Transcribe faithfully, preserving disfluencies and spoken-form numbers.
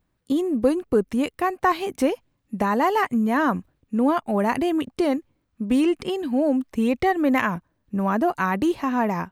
ᱤᱧ ᱵᱟᱹᱧ ᱯᱟᱹᱛᱭᱟᱹᱜ ᱠᱟᱱ ᱛᱟᱦᱮᱸᱜ ᱡᱮ ᱫᱟᱞᱟᱞᱟᱜ ᱧᱟᱢ ᱱᱚᱶᱟ ᱚᱲᱟᱜ ᱨᱮ ᱢᱤᱫᱴᱟᱝ ᱵᱤᱞᱴᱼᱤᱱ ᱦᱳᱢ ᱛᱷᱤᱭᱮᱴᱟᱨ ᱢᱮᱱᱟᱜᱼᱟ ᱾ ᱱᱚᱶᱟ ᱫᱚ ᱟᱹᱰᱤ ᱦᱟᱦᱟᱲᱟ !